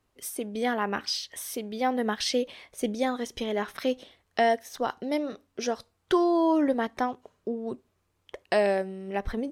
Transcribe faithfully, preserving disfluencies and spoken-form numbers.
c'est bien la marche, c'est bien de marcher, c'est bien de respirer l'air frais, euh, que ce soit même genre tôt le matin ou euh, l'après-midi,